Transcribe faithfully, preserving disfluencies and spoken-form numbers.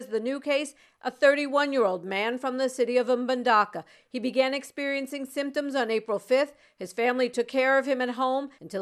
The new case, a thirty-one-year-old man from the city of Mbandaka. He began experiencing symptoms on April fifth. His family took care of him at home until